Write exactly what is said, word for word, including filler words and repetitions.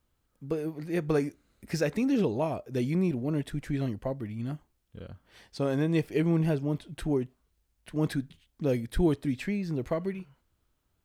But yeah, but like, because I think there's a law that you need one or two trees on your property, you know? Yeah. So, and then if everyone has one, two, or one, two, like two or three trees in their property,